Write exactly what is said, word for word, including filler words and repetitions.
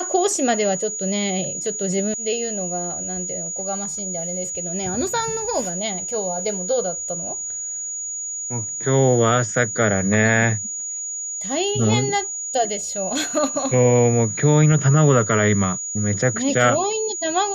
講師まではちょっとね、ちょっと自分で言うのが、なんていうの、おこがましいんであれですけどね、あのさんの方がね、今日はでもどうだったの？もう今日は朝からね、大もう、変だったでしょ。そう、もう教員の卵だから今、もうめちゃくね、ちゃ、教員の卵